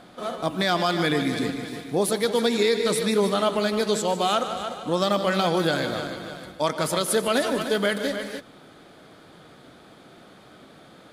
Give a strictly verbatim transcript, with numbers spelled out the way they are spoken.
अपने अमाल में ले लीजिए। हो सके तो भाई एक तस्बीह रोजाना पढ़ेंगे तो सौ बार रोजाना पढ़ना हो जाएगा, और कसरत से पढ़ें उठते बैठते।